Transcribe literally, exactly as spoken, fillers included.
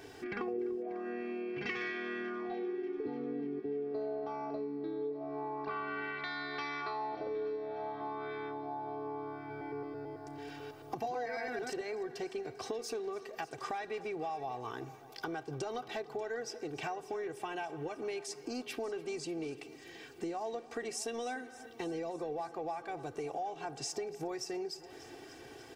I'm Paul Rivera, and today we're taking a closer look at the Crybaby Wawa line. I'm at the Dunlop headquarters in California to find out what makes each one of these unique. They all look pretty similar, and they all go waka waka, but they all have distinct voicings.